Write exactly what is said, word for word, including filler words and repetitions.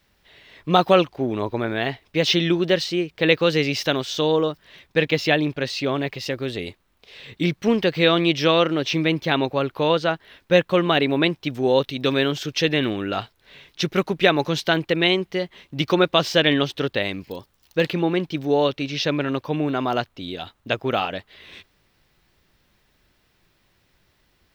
Ma a qualcuno, come me, piace illudersi che le cose esistano solo perché si ha l'impressione che sia così. Il punto è che ogni giorno ci inventiamo qualcosa per colmare i momenti vuoti dove non succede nulla. Ci preoccupiamo costantemente di come passare il nostro tempo, perché i momenti vuoti ci sembrano come una malattia da curare.